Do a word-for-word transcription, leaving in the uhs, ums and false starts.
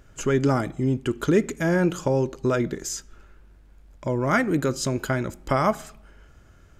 straight line. You need to click and hold like this. All right, we got some kind of path.